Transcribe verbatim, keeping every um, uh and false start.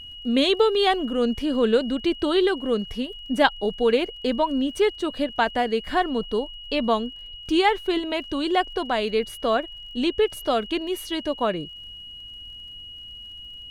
Meibomian গ্রন্থি হল দুটি তৈলগ্রন্থি যা ওপরের এবং নীচের চোখের পাতার রেখার মতো এবং টিয়ার ফিল্মের তৈলাক্ত বাইরের স্তর লিপিড স্তরকে নিঃসৃত করে।